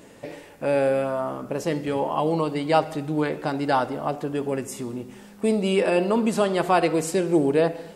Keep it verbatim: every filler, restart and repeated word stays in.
per esempio a uno degli altri due candidati, altre due coalizioni. Quindi eh, non bisogna fare questo errore